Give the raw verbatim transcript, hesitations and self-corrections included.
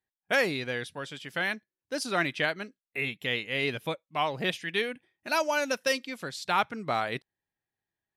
Hey there, Sports History fan. This is Arnie Chapman, aka the Football History Dude, and I wanted to thank you for stopping by.